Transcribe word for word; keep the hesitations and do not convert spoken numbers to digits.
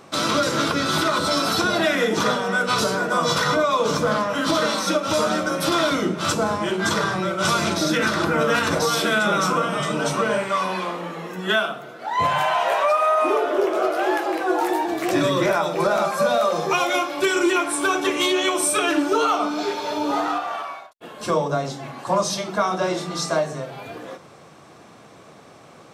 Yeah.今日を大事に、この瞬間を大事にしたいぜ。